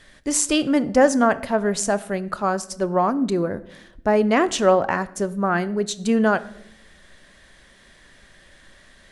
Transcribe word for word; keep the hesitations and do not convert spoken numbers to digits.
This statement does not cover suffering caused to the wrongdoer by natural acts of mind which do not